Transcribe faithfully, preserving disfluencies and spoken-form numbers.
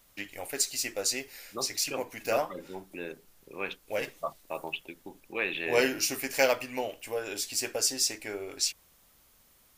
Et en fait, ce qui s'est passé, Non, c'est c'est que six sûr. mois plus Tu vois, tard, par exemple, euh, ouais, je- ouais, ah, pardon, je te coupe. Ouais, j'ai. ouais, je le fais très rapidement. Tu vois, ce qui s'est passé, c'est que